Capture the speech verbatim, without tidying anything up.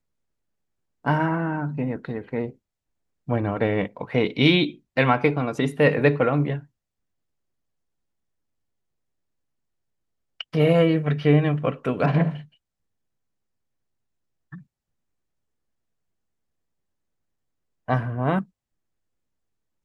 Ah, ok, ok, ok. Bueno, breve, ok. ¿Y el man que conociste es de Colombia? ¿Qué? ¿Por qué viene en Portugal? Ajá.